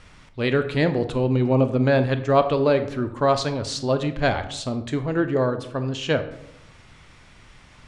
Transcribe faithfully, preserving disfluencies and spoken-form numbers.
Later, Campbell told me one of the men had dropped a leg through crossing a sludgy patch some two hundred yards from the ship.